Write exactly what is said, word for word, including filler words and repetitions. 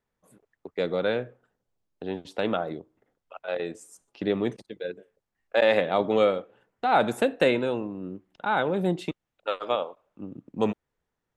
porque agora é, a gente tá em maio. Mas queria muito que tivesse. É, alguma. Sabe, você tem, né? Um, ah, um eventinho de carnaval. Um- Uma